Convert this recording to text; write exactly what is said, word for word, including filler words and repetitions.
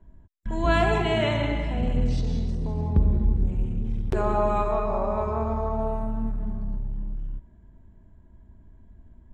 waiting patient for me, God.